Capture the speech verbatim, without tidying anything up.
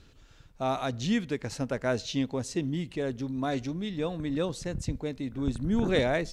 A, a dívida que a Santa Casa tinha com a CEMIG, que era de mais de um milhão, um milhão cento e cinquenta e dois mil reais,